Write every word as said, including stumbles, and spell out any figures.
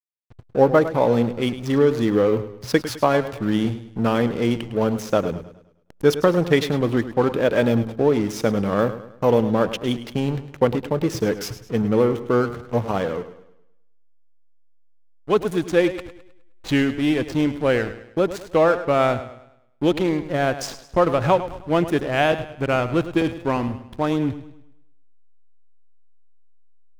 or by calling eight hundred, six five three, nine eight one seven. This presentation was recorded at an employees seminar held on March eighteenth, twenty twenty-six in Millersburg, Ohio. What does it take to be a team player? Let's start by looking at part of a help wanted ad that I lifted from Plain